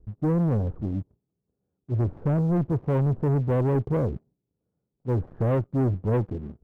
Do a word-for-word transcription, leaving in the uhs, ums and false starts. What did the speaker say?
again last week with a Sunday performance of a Broadway play, The Shark is Broken.